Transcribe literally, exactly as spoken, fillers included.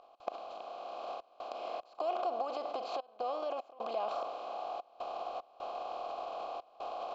сколько будет пятьсот долларов в рублях